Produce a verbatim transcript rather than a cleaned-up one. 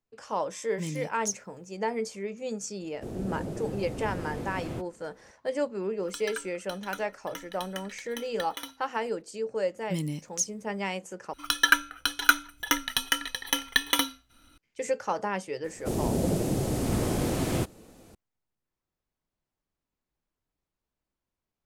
考试是按成绩，但是其实运气也蛮重，也占蛮大一部分。那就比如有些学生他在考试当中失利了，他还有机会再重新参加一次考，就是考大学的时候。